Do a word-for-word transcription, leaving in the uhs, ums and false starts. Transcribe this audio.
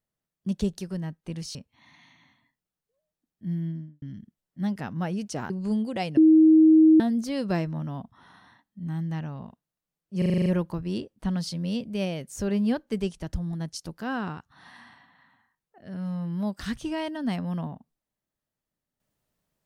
に結局なってるし、うん、なんかまあ言っちゃう分ぐらいの何十倍ものなんだろう喜び楽しみで、それによってできた友達とか、うん、もうかけがえのないもの